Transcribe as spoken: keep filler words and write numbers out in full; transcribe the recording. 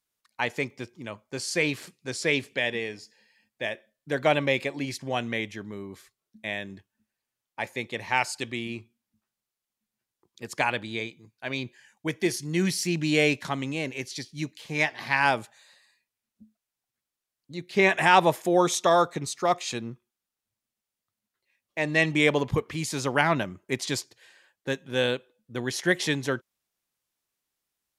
I think that, you know, the safe, the safe bet is that they're going to make at least one major move. And I think it has to be, it's got to be Ayton. I mean, with this new C B A coming in, it's just, you can't have, you can't have a four-star construction and then be able to put pieces around him. It's just that the, the restrictions are